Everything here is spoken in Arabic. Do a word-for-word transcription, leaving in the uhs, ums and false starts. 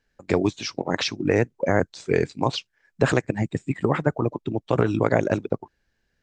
ما اتجوزتش ومعكش ولاد وقاعد في في مصر، دخلك كان هيكفيك لوحدك ولا كنت مضطر لوجع القلب ده كله؟